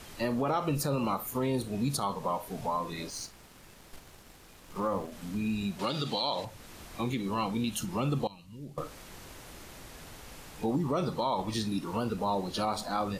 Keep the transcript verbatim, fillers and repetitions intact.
And what I've been telling my friends when we talk about football is, bro, we run the ball. Don't get me wrong, we need to run the ball more. But we run the ball. We just need to run the ball with Josh Allen